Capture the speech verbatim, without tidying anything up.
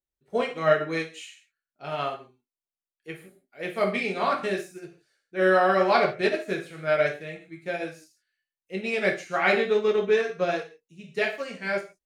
point guard, which, um, if if I'm being honest, there are a lot of benefits from that, I think, because Indiana tried it a little bit, but he definitely has